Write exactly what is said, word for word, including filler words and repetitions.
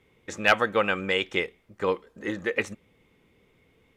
is never going to make it go. It's